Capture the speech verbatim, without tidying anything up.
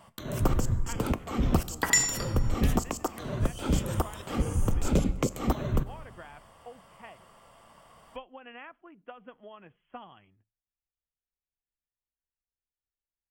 But when an athlete doesn't want to sign,